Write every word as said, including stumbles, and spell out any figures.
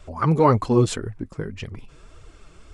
Oh, I'm going closer, declared Jimmy.